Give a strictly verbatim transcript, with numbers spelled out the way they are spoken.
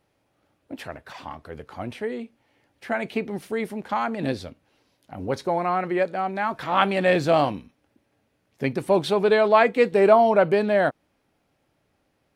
We're trying to conquer the country. We're trying to keep them free from communism. And what's going on in Vietnam now? Communism. Think the folks over there like it? They don't. I've been there.